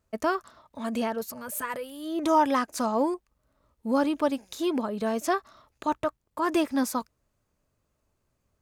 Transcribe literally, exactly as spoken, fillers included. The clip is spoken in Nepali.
त अँध्यारोसँग साह्रै डर लाग्छ हौ। वरिपरि के भइरहेछ पटक्क देख्न सक्